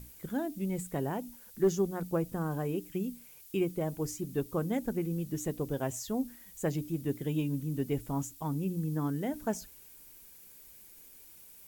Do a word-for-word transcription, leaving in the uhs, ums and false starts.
Crainte d'une escalade, le journal Kouaitan écrit « Il était impossible de connaître les limites de cette opération. S'agit-il de créer une ligne de défense en éliminant l'infrastructure »